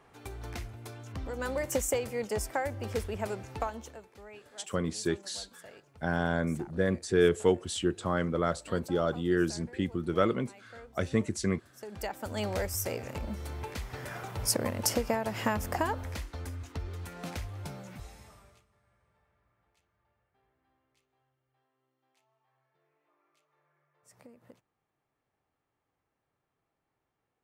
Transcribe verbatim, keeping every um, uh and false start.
Remember to save your discard because we have a bunch of great twenty-six, and then to focus your time the last twenty odd years in people development. I think it's an so definitely worth saving. So we're going to take out a half cup. Scrape it.